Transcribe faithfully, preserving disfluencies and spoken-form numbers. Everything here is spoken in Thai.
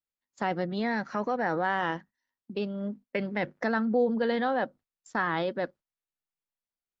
สายแบบเนี้ยเขาก็แบบว่าบินเป็นแบบกำลังบูมกันเลยเนาะแบบสายแบบ